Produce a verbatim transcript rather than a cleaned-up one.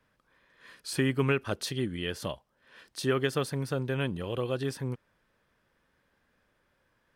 세금을 바치기 위해서 지역에서 생산되는 여러 가지 생